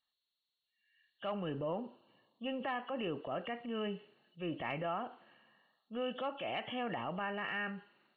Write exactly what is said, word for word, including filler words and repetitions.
Câu mười bốn. Nhưng ta có điều quở trách ngươi, vì tại đó ngươi có kẻ theo đạo Ba-la-am,